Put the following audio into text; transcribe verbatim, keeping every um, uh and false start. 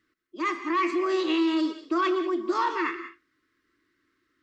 Я спрашиваю, эй, кто-нибудь дома?